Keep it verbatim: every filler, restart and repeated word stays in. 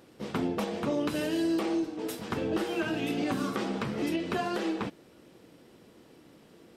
Con él en una línea directa.